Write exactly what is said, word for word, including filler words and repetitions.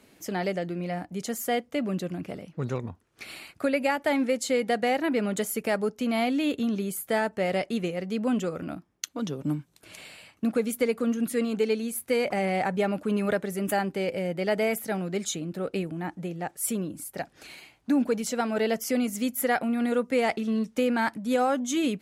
dal duemiladiciassette, buongiorno anche a lei. Buongiorno. Collegata invece da Berna abbiamo Jessica Bottinelli in lista per i Verdi, buongiorno. Buongiorno. Dunque, viste le congiunzioni delle liste, eh, abbiamo quindi un rappresentante eh, della destra, uno del centro e una della sinistra. Dunque, dicevamo, relazioni Svizzera-Unione Europea, il tema di oggi.